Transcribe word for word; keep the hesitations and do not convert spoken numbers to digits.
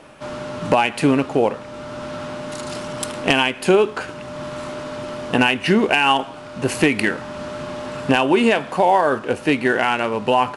by two and a quarter. And I took and I drew out the figure. Now we have carved a figure out of a block